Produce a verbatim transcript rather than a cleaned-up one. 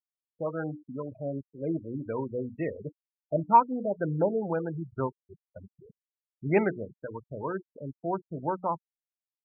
Southern steel hand slavery, though they did. I'm talking about the men and women who built this country, the immigrants that were coerced and forced to work off